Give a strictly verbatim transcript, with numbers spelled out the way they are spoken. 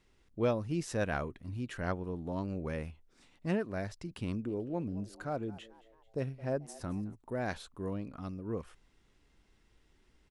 Well, he set out, and he traveled a long way, and at last he came to a woman's cottage that had some grass growing on the roof.